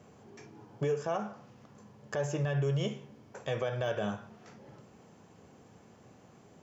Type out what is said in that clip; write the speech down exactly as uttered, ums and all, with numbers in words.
Milkha, Kasinadhuni and Vandana.